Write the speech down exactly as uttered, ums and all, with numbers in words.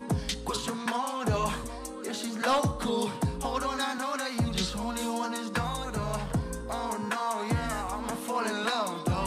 What's your motto? Yeah, she's local. Hold on, I know that you just only want his daughter. Oh no, yeah, I'ma fall in love though.